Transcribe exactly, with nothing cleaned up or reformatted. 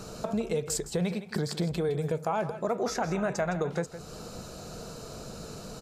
अपनी एक्स यानी कि क्रिस्टीन की वेडिंग का कार्ड और अब उस शादी में अचानक डॉक्टर